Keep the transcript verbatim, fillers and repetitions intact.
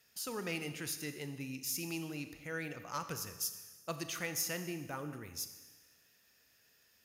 also remain interested in the seemingly pairing of opposites, of the transcending boundaries.